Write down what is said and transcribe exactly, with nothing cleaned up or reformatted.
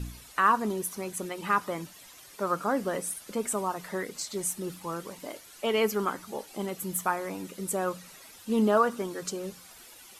avenues to make something happen. But regardless, it takes a lot of courage to just move forward with it. It is remarkable and it's inspiring. And so you know a thing or two.